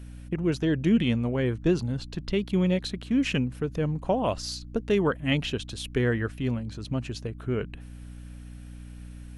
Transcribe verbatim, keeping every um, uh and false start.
It was their duty in the way of business to take you in execution for them costs, but they were anxious to spare your feelings as much as they could.